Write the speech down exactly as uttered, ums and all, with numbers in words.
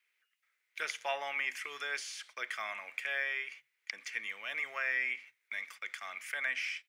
Just follow me through this, click on OK, continue anyway, and then click on Finish.